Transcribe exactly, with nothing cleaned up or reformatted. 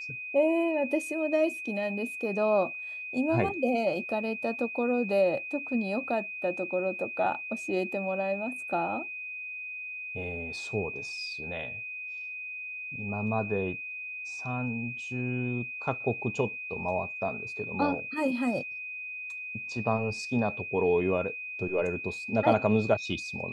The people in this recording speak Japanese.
ええ、私も大好きなんですけど、今まはい。で行かれたところで、特に良かったところとか教えてもらえますか？えー、そうですね。今までさんじゅっカ国ちょっと回ったんですけどあ、も、はいはい。一番好きなところを言われ、と言われると、なはい。かなか難しい質問